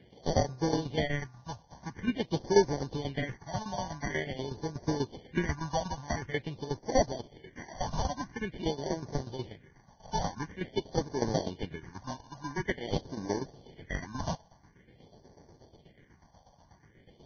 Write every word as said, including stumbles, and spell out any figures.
uh, those uh, strategic decisions when they come on rails into, you know, these undermining to the progress. How does it fit into your long-term vision? Yeah, this is just perfectly in long-term vision. If you look at all two words,